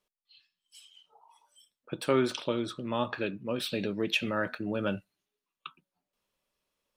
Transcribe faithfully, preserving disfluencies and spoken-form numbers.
Pateau's clothes were marketed mostly to rich American women.